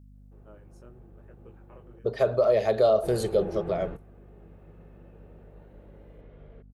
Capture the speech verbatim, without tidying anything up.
أنا إنسان بحب الحركة جدا. بتحب اي حاجه فيزيكال بشكل عام؟